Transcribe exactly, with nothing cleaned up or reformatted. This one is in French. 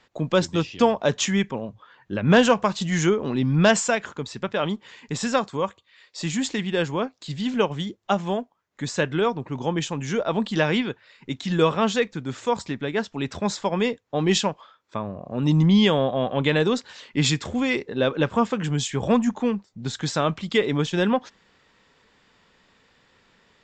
qu'on passe notre temps à tuer pendant la majeure partie du jeu, on les massacre comme c'est pas permis, et ces artworks, c'est juste les villageois qui vivent leur vie avant que Sadler, donc le grand méchant du jeu, avant qu'il arrive, et qu'il leur injecte de force les plagas pour les transformer en méchants, enfin en, en ennemis, en, en, en Ganados, et j'ai trouvé, la, la première fois que je me suis rendu compte de ce que ça impliquait émotionnellement,